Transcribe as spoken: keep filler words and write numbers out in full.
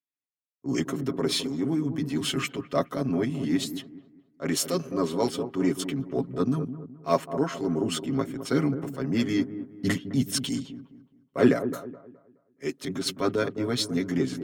Лыков допросил его и убедился, что так оно и есть. Арестант назвался турецким подданным, а в прошлом русским офицером по фамилии Ильицкий, поляк. Эти господа и во сне грезят